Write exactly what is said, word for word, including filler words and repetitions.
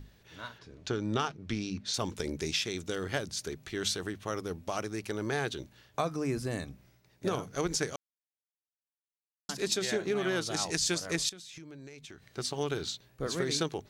Not to. To not be something. They shave their heads. They pierce every part of their body they can imagine. Ugly is in. No, know? I wouldn't say ugly. It's just, yeah, you know what it is? It's, it's just it's just human nature. That's all it is. But it's really, very simple.